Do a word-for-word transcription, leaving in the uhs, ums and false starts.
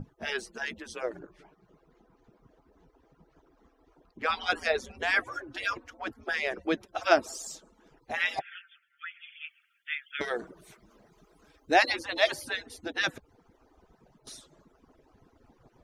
as they deserve. God has never dealt with man, with us, as we deserve. That is, in essence, the definition